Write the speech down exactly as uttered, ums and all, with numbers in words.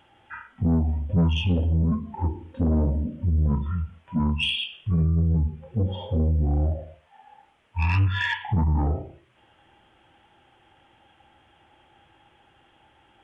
Nous avons atteint une vitesse et une profondeur jusque-là